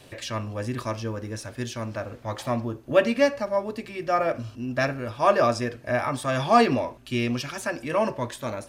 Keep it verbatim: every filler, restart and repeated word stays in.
شان وزیر خارجه و دیگه سفیرشان در پاکستان بود و دیگه تفاوتی که داره در حال حاضر همسایه های ما که مشخصا ایران و پاکستان است